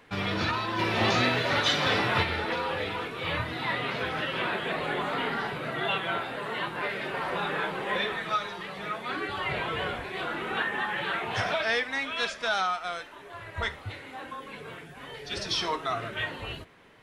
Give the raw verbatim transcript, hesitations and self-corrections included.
Evening, just uh, a quick, just a short note.